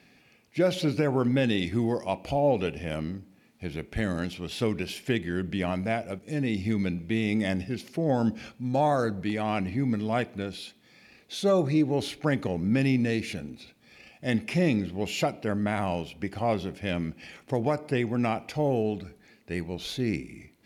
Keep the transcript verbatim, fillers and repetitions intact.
Just as there were many who were appalled at him, his appearance was so disfigured beyond that of any human being, and his form marred beyond human likeness, so he will sprinkle many nations, and kings will shut their mouths because of him, for what they were not told, they will see,